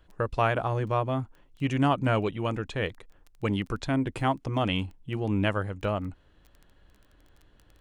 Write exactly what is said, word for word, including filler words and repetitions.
replied Ali Baba. "You do not know what you undertake. When you pretend to count the money, you will never have done."